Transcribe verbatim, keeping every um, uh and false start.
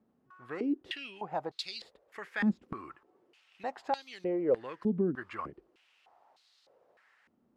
They, too, have a taste for fast food. Next time you're near your local burger joint,